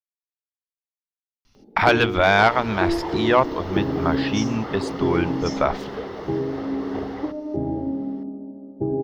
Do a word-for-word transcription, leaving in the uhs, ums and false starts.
Alle waren maskiert und mit Maschinenpistolen bewaffnet.